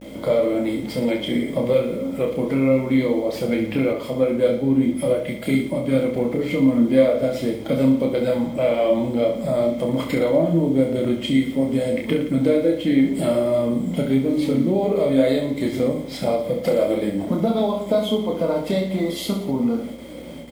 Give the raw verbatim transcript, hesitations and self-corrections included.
کار غني څنګه چې خبر راپورټر راوړي او سمنټر خبر بیا ګوري هغه ټکی بیا راپورټر شو مونږ بیا تاسو قدم په قدم موږ په مخ کې روان او بیا بیرو چیف او بیا ایډیټر نو دا چې تقریبا څلور او یایم کې څو صحافت راغلي په دغه وخت تاسو په کراچۍ کې څه کول